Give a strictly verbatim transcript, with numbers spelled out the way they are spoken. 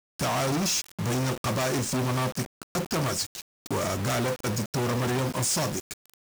تعايش بين القبائل في مناطق التمازج. وقالت الدكتورة مريم الصادق